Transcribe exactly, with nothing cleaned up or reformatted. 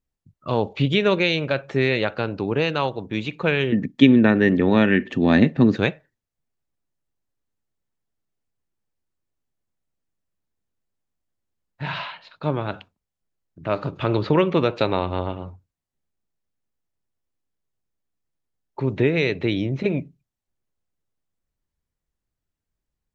어, 비긴 어게인 같은 약간 노래 나오고 뮤지컬 느낌 나는 영화를 좋아해, 평소에? 야, 잠깐만. 나 아까 방금 소름 돋았잖아. 그거 내, 내 인생,